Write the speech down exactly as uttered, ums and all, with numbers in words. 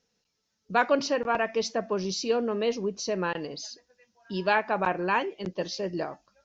Va conservar aquesta posició només vuit setmanes i va acabar l'any en tercer lloc.